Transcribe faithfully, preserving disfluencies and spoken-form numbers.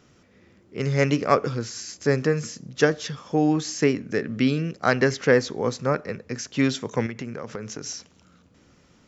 in handing out her sentence Judge Ho said that being under stress was not an excuse for committing the offences